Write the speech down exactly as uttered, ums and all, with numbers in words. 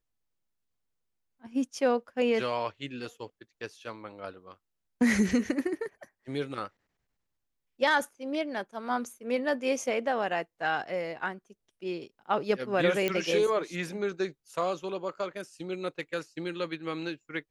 Hiç yok, hayır. Cahille sohbeti keseceğim ben galiba. Simirna. Ya Simirna, tamam, Simirna diye şey de var hatta, e, antik bir a- yapı Ya var, bir orayı da sürü şey var. gezmiştim. İzmir'de sağa sola bakarken Simirna tekel, Simirna bilmem ne sürekli